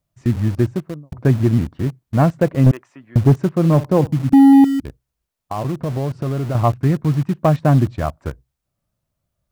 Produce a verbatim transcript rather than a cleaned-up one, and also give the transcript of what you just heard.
yüzde sıfır nokta yirmi iki, Nasdaq endeksi yüzde sıfır nokta otuz iki. Avrupa borsaları da haftaya pozitif başlangıç yaptı.